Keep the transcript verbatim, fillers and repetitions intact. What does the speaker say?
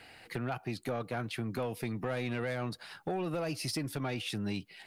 can wrap his gargantuan golfing brain around all of the latest information, the